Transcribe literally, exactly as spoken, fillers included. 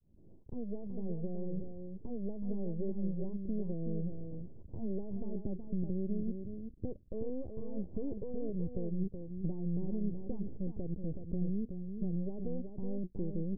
I love thy rose, I love thy wooden rocky rose, I love thy budsome beauty, but oh, I hate Orrington, thy mud and slush against the spring, when rebels are booty.